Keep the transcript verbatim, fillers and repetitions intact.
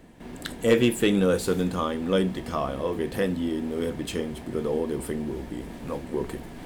everything, you know, at a certain time, like the car, okay, ten years, you know, you have to change because all the thing will be not working.